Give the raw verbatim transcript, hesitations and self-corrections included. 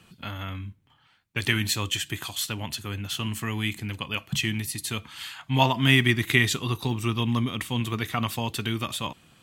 Um, they're doing so just because they want to go in the sun for a week and they've got the opportunity to. And while that may be the case at other clubs with unlimited funds where they can afford to do that sort of